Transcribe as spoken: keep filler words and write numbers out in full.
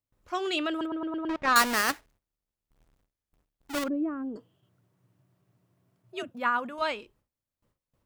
พรุ่งนี้มันวันการนะดูหรือยังหยุดยาวด้วย